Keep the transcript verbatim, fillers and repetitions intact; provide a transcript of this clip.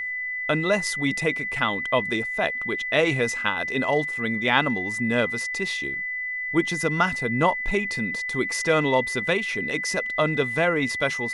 unless we take account of the effect which A has had in altering the animal's nervous tissue, which is a matter not patent to external observation except under very special